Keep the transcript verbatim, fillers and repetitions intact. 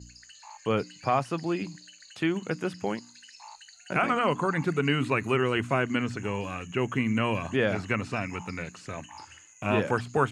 but possibly two at this point. I, I don't know. According to the news, like literally five minutes ago, uh, Joakim Noah yeah. is going to sign with the Knicks. So uh, yeah. for sports